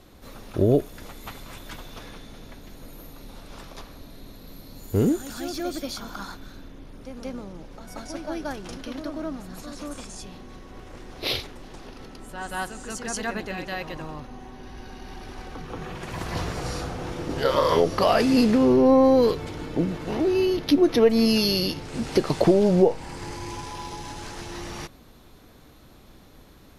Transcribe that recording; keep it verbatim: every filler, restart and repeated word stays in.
おん？大丈夫でしょうか。でもあそこ以外行けるところもなさそうですし。さあ早速調べてみたいけど。なんかいる。いい気持ち悪い。ってか怖っ。